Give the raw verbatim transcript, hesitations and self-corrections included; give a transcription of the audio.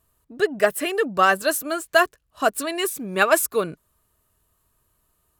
بہٕ گژھے نہٕ بازرس منٛز تتھ ہۄژوٕنس مٮ۪وس کُن۔